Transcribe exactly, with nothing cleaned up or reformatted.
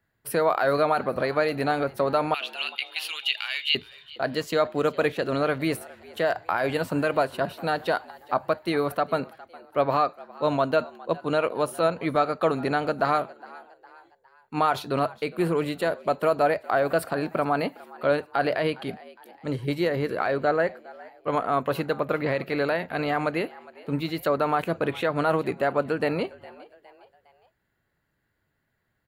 सेवा आयोगामार्फत रविवारी दिनांक चौदा मार्च दोन हजार एकवीस रोजी आयोजित राज्य सेवा पूरक परीक्षा दोन हजार वीस च्या आयोजनासंदर्भात शासनाच्या आपत्ती व्यवस्थापन प्रभाग व मदत व पुनर्वसन विभागाकडून दिनांक दहा मार्च दोन हजार एकवीस रोजीच्या पत्राद्वारे आयोगास खालील प्रमाणे कळविण्यात आले आहे की म्हणजे हे जे आहे आयोगाला एक प्रसिद्ध पत्रक जाहीर केलेलं आहे आणि यामध्ये तुमची जी चौदा मार्चला परीक्षा होणार होती त्याबद्दल त्यांनी